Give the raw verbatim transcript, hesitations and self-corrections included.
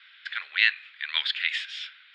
It's gonna win, in most cases.